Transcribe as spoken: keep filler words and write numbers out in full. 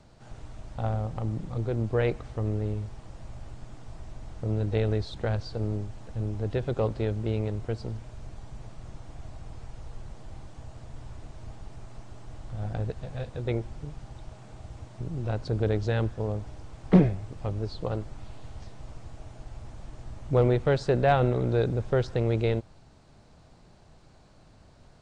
uh, a, a good break from the from the daily stress and, and the difficulty of being in prison. Uh, I, th I think that's a good example of of this one. When we first sit down, the, the first thing we gain